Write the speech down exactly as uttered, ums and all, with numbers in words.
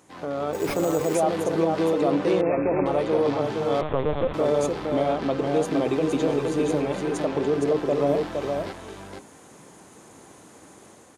इस समय जैसा कि आप सब लोग जानते हैं कि हमारा जो Madhya Pradesh medical teacher association है इसका प्रोजेक्ट डेवलप कर रहा है